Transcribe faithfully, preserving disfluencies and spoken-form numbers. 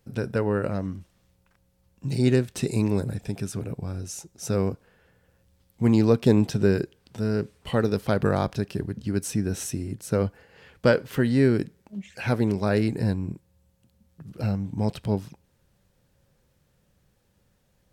that, that were um, native to England, I think is what it was. So when you look into the the part of the fiber optic, it would you would see this seed. So, but for you, having light and um, multiple